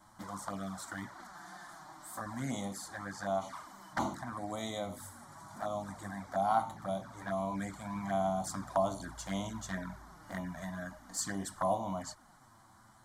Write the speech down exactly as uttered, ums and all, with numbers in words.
People fell down the street. For me, it's, it was a, kind of a way of not only giving back, but, you know, making uh, some positive change in, in, in a serious problem. I